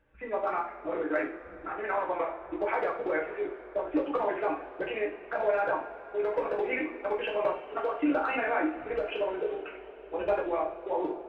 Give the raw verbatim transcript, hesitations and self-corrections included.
Kinga sana wana wa Israeli. Na mimi naona kwamba iko haja kubwa ya sisi sio tu kama Waislamu lakini kama wanadamu ndio kwa sababu hili na kuhakikisha kwamba tunatoa kila aina ya rai ili kuhakikisha kwamba wanapata kuwa huru.